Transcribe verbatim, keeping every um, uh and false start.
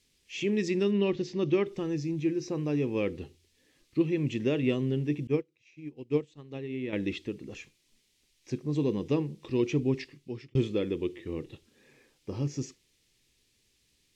Şimdi zindanın ortasında dört tane zincirli sandalye vardı. Ruh emiciler yanlarındaki dört kişiyi o dört sandalyeye yerleştirdiler. Tıknaz olan adam Crouch'a boş, boş gözlerle bakıyordu. Daha sız